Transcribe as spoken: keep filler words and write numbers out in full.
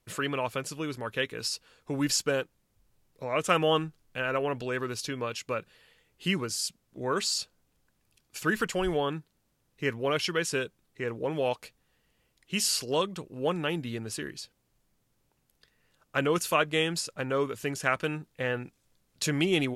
Freeman offensively was Markakis, who we've spent a lot of time on, and I don't want to belabor this too much, but he was worse. Three for twenty-one. He had one extra base hit. He had one walk. He slugged one ninety in the series. I know it's five games. I know that things happen, and to me anyway,